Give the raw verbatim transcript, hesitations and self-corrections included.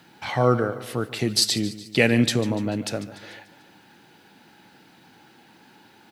harder for kids to get into a momentum.